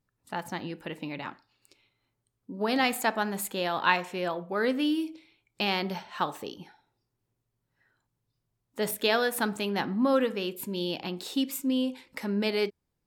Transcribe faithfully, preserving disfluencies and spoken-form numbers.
If that's not you, put a finger down. When I step on the scale, I feel worthy and healthy. The scale is something that motivates me and keeps me committed